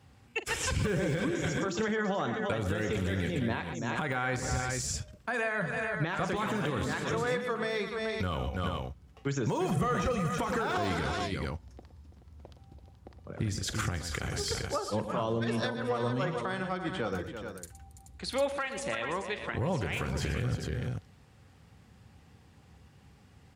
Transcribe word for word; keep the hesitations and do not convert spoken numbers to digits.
This person right here, hold on. That was very convenient. Max, Max. Hi guys. guys. Hi there. Hi there. Max, stop blocking the doors. Max, get away from me. No, no. Who's this? Move, Virgil, you fucker. There you go. There you go. Whatever. Jesus Christ, guys. guys. Don't follow me. Don't follow me. Like trying to hug each other. Because we're all friends here. We're all good friends. We're all good right? friends here. Yeah.